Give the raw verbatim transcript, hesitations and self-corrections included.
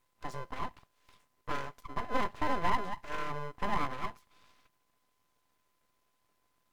doesn't work. Uh, but yeah, pretty good, um, pretty alright.